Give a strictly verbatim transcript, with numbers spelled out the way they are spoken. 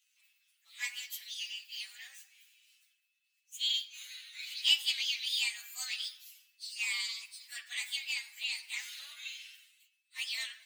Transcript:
con más de ocho millones de euros, se financia en mayor medida a los jóvenes y la incorporación de la mujer al campo, mayor